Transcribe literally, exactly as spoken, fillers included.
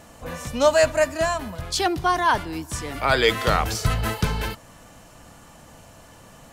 Новая программа. Чем порадуете? Олигапс.